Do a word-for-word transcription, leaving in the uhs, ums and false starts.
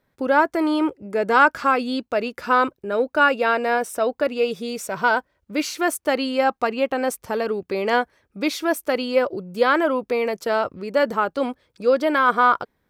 पुरातनीं गदाखायी परिखां नौकायान सौकर्यैः सह विश्वस्तरीयपर्यटनस्थलरूपेण, विश्वस्तरीय उद्यानरूपेण च विदधातुं योजनाः